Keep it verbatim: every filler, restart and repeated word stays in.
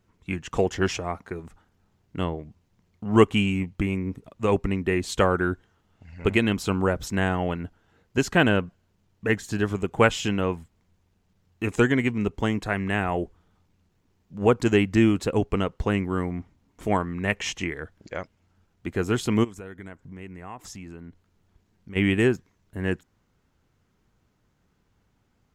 huge culture shock of no rookie being the opening day starter, mm-hmm. but getting him some reps now. And this kind of begs to differ the question of if they're going to give him the playing time now, what do they do to open up playing room for him next year? Yeah. Because there's some moves that are going to have to be made in the offseason. Maybe it is. And it's